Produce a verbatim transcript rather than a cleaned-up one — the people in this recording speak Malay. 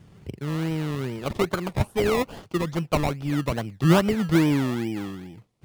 Hmm, okey, terima kasih. Kita jumpa lagi dalam dua minggu.